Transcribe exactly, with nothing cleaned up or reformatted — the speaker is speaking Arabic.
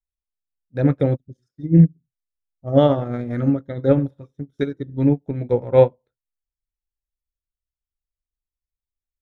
دايمًا كانوا متخصصين آه، يعني هُم كانوا دايمًا متخصصين في سرقة البنوك والمجوهرات.